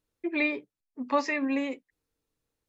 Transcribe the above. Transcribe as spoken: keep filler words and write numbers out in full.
Possibly, possibly